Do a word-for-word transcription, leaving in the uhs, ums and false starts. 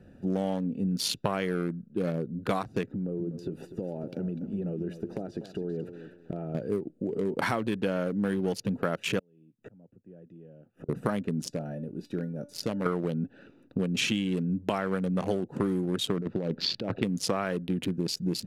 long inspired uh, Gothic modes of thought. I mean, you know, there's the classic story of uh, how did uh, Mary Wollstonecraft Shelley come up with the idea for Frankenstein? It was during that summer when when she and Byron and the whole crew were sort of like stuck inside due to this this